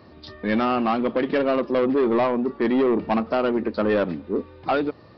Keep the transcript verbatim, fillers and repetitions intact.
ஏன்னா நாங்க படிக்கிற காலத்துல வந்து இதெல்லாம் வந்து பெரிய ஒரு பணக்கார வீட்டு கலையா இருந்தது. அதுக்கு